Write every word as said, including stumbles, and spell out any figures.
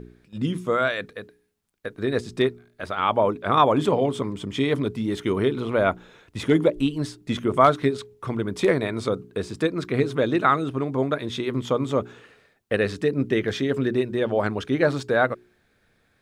lige før, at, at, at den assistent, altså arbejder, han arbejder lige så hårdt som, som chefen, og de skal jo helst være, de skal jo ikke være ens, de skal jo faktisk helst komplementere hinanden, så assistenten skal helst være lidt anderledes på nogle punkter end chefen, sådan så, at assistenten dækker chefen lidt ind der, hvor han måske ikke er så stærk.